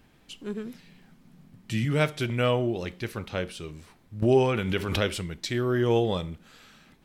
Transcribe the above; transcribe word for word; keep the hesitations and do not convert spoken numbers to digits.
Mm-hmm. Do you have to know like different types of wood and different types of material and